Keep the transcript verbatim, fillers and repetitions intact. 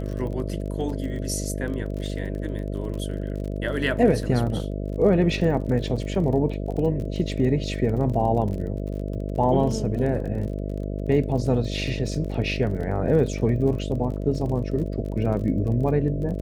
robotik kol gibi bir sistem yapmış yani, değil mi? Doğru mu söylüyorum? Ya öyle yapmaya Evet yani çalışmış. öyle bir şey yapmaya çalışmış ama robotik kolun hiçbir yeri hiçbir yerine bağlanmıyor. Bağlansa Hmm. bile e, Beypazarı şişesini taşıyamıyor. Yani evet, SolidWorks'a baktığı zaman çocuk çok güzel bir ürün var elinde.